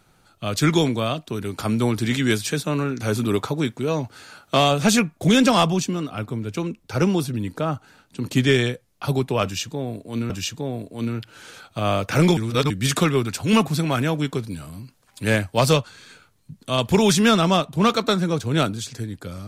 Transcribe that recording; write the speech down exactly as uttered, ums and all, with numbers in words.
즐거움과 또 이런 감동을 드리기 위해서 최선을 다해서 노력하고 있고요. 사실 공연장 와보시면 알 겁니다. 좀 다른 모습이니까 좀 기대하고 또 와주시고 오늘 와주시고 오늘 다른 거 나도 뮤지컬 배우들 정말 고생 많이 하고 있거든요. 예, 와서 보러 오시면 아마 돈 아깝다는 생각 전혀 안 드실 테니까.